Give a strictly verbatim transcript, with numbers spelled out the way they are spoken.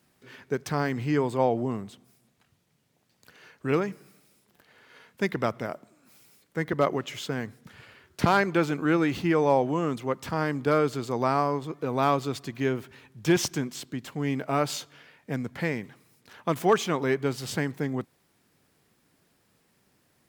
that time heals all wounds. Really? Think about that. Think about what you're saying. Time doesn't really heal all wounds. What time does is allows, allows us to give distance between us and the pain. Unfortunately, it does the same thing with